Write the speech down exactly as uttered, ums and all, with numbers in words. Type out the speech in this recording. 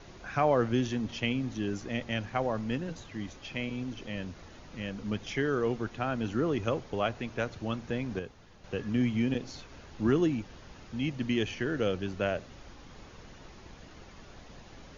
how our vision changes and, and how our ministries change and and mature over time is really helpful. I think that's one thing that that new units really need to be assured of, is that